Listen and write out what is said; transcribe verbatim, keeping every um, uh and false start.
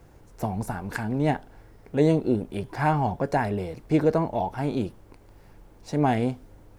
สองสามครั้งเนี่ยแล้วยังอื่นอีกค่าหอก็จ่ายเลทพี่ก็ต้องออกให้อีกใช่ไหม